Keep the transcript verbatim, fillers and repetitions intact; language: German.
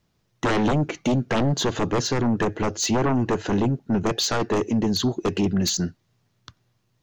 Der Link dient dann zur Verbesserung der Platzierung der verlinkten Webseite in den Suchergebnissen.